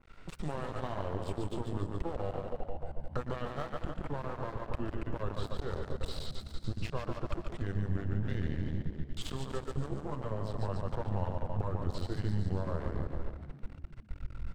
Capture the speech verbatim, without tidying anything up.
My house was on the top, and I had to climb up to it by steps, which I took in with me, so that no one else might come up by the same ride.